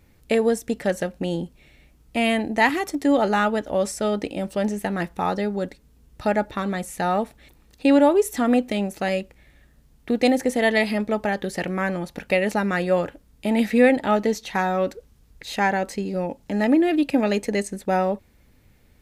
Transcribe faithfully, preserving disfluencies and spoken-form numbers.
it was because of me. And that had to do a lot with also the influences that my father would put upon myself. He would always tell me things like, tú tienes que ser el ejemplo para tus hermanos porque eres la mayor. And if you're an eldest child, shout out to you. And let me know if you can relate to this as well.